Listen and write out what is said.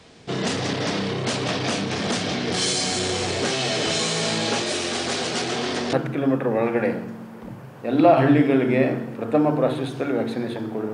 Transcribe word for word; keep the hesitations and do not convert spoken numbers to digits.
ಹತ್ತು ಕಿಲೋಮೀಟರ್ ಒಳಗಡೆ ಎಲ್ಲ ಹಳ್ಳಿಗಳಿಗೆ ಪ್ರಥಮ ಪ್ರಾಶಸ್ತ್ಯದಲ್ಲಿ ವ್ಯಾಕ್ಸಿನೇಷನ್ ಕೊಡಬೇಕು.